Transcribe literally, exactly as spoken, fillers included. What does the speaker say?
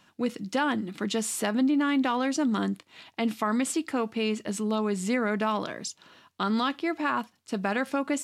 with Done for just seventy-nine dollars a month and pharmacy copays as low as zero dollars. Unlock your path to better focus